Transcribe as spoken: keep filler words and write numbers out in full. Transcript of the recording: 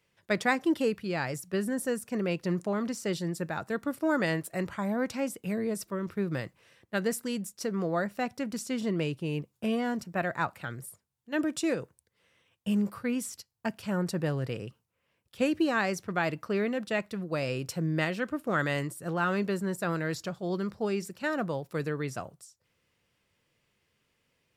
By tracking K P Is, businesses can make informed decisions about their performance and prioritize areas for improvement. Now, this leads to more effective decision-making and better outcomes. Number two, increased accountability. K P Is provide a clear and objective way to measure performance, allowing business owners to hold employees accountable for their results.